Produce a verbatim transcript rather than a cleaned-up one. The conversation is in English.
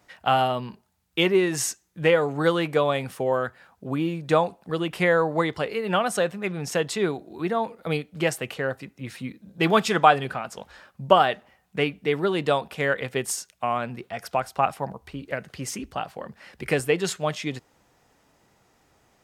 Um, it is, they are really going for, we don't really care where you play. And honestly, I think they've even said too, we don't, I mean, yes, they care if you, if you they want you to buy the new console, but they they really don't care if it's on the Xbox platform or P, uh, the P C platform, because they just want you to